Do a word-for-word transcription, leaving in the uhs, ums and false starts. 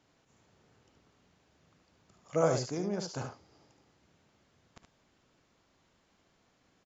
райское место